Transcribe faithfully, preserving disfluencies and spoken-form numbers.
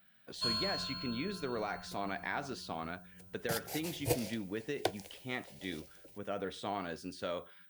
So yes, you can use the relaxed sauna as a sauna, but there are things you can do with it you can't do with other saunas. And so